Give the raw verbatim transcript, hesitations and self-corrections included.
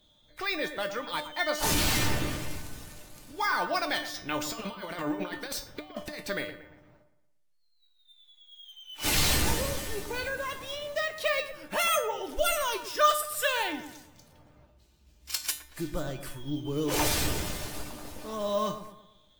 Cleanest bedroom I've ever seen. Wow, what a mess! No son of mine would have a room like this. Don't update to me. You better not be eating that cake! Harold, what did I just say? Goodbye, cruel world. Oh,